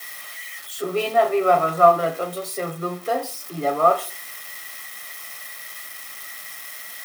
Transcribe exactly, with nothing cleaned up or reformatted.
Sovint arriba a resoldre tots els seus dubtes i llavors